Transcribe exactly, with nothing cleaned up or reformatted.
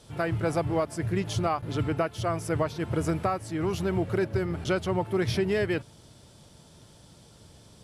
Ta impreza była cykliczna, żeby dać szansę właśnie prezentacji, różnym ukrytym rzeczom, o których się nie wie.